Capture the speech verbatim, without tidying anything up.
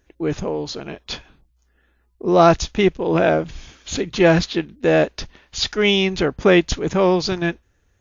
with holes in it. Lots of people have suggested that screens or plates with holes in it